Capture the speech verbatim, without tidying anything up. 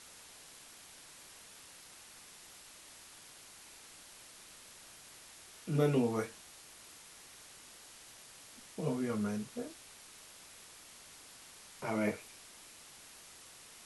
Una nube, obviamente. A ver,